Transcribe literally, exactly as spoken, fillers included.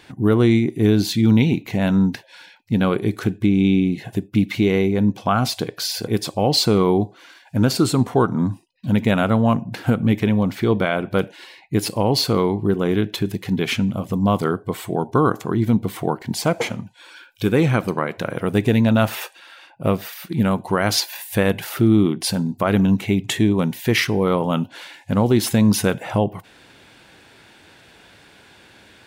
really is unique. And, you know, it could be the B P A in plastics. It's also, and this is important, and again, I don't want to make anyone feel bad, but it's also related to the condition of the mother before birth or even before conception. Do they have the right diet? Are they getting enough of, you know, grass-fed foods and vitamin K two and fish oil and, and all these things that help